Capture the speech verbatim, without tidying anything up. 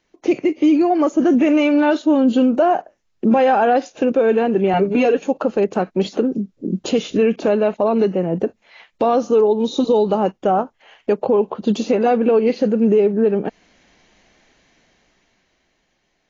Teknik bilgi olmasa da deneyimler sonucunda bayağı araştırıp öğrendim. Yani bir ara çok kafaya takmıştım. Çeşitli ritüeller falan da denedim. Bazıları olumsuz oldu hatta. Ya korkutucu şeyler bile yaşadım diyebilirim.